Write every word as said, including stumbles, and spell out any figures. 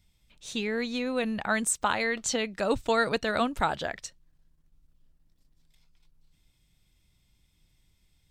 hear you and are inspired to go for it with their own project.